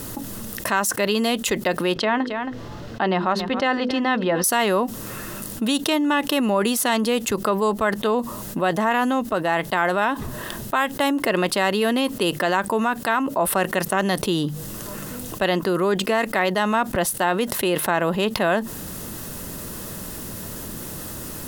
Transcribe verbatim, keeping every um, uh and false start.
ખાસ કરીને છૂટક વેચાણ અને હોસ્પિટાલિટીના વ્યવસાયો વીકેન્ડમાં કે મોડી સાંજે ચૂકવવો પડતો વધારાનો પગાર ટાળવા પાર્ટ ટાઈમ કર્મચારીઓને તે કલાકોમાં કામ ઓફર કરતા નથી, પરંતુ રોજગાર કાયદામાં પ્રસ્તાવિત ફેરફારો હેઠળ